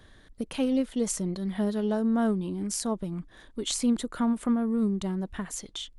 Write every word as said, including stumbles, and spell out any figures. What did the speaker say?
The Caliph listened and heard a low moaning and sobbing which seemed to come from a room down the passage.